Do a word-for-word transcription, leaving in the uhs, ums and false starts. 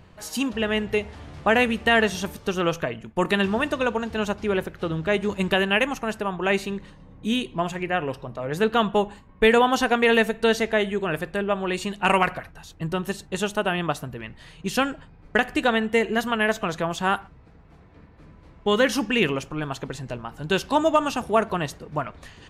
simplemente para evitar esos efectos de los Kaiju, porque en el momento que el oponente nos activa el efecto de un Kaiju, encadenaremos con este Bambulizing y vamos a quitar los contadores del campo, pero vamos a cambiar el efecto de ese Kaiju con el efecto del Bambulizing a robar cartas. Entonces eso está también bastante bien. Y son prácticamente las maneras con las que vamos a poder suplir los problemas que presenta el mazo. Entonces, ¿cómo vamos a jugar con esto? Bueno,